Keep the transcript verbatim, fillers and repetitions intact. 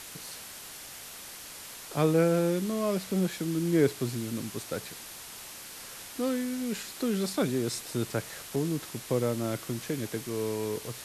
Ale, no, ale z pewnością nie jest pozytywną postacią. No i już to już w zasadzie jest tak powolutku pora na kończenie tego odcinka.